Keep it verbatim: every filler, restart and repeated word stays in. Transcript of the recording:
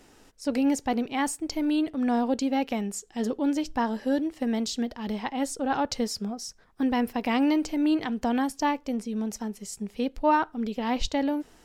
So ging es bei dem ersten Termin um Neurodivergenz, also unsichtbare Hürden für Menschen mit A D H S oder Autismus. Und beim vergangenen Termin am Donnerstag, den siebenundzwanzigsten Februar, um die Gleichstellung